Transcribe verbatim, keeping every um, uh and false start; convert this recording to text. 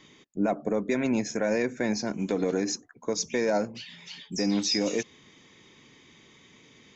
La propia ministra de Defensa, Dolores Cospedal, denunció esta situación.